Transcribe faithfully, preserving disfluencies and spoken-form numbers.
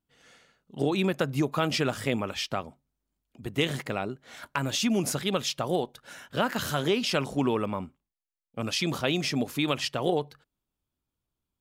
רואים את הדיוקן שלכם על השטר. בדרך כלל, אנשים מונצחים על שטרות רק אחרי שהלכו לעולמם. אנשים חיים שמופיעים על שטרות